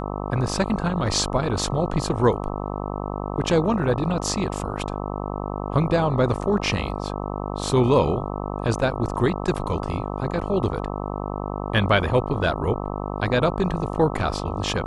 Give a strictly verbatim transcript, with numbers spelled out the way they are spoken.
and the second time I spied a small piece of rope, which I wondered I did not see at first, hung down by the fore chains, so low as that with great difficulty I got hold of it, and by the help of that rope I got up into the forecastle of the ship.